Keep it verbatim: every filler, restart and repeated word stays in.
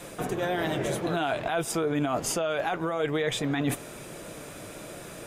together and it just works? No, absolutely not. So at Rode, we actually manufacture